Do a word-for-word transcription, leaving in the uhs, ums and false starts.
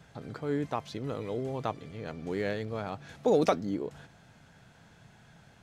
神區搭閃亮佬，搭型嘅人唔會嘅應該嚇，不過好得意喎。